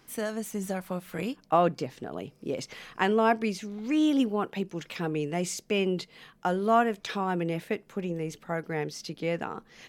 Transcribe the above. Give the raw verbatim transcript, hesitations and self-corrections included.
Services are for free? Oh, definitely, yes. And libraries really want people to come in. They spend a lot of time and effort putting these programs together.